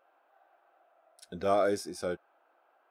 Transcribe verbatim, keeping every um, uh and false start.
da ist, ist halt